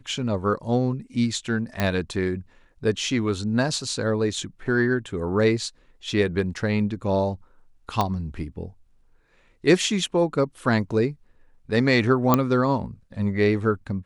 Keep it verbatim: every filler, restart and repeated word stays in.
of her own Eastern attitude that she was necessarily superior to a race she had been trained to call common people. If she spoke up frankly, they made her one of their own and gave her com-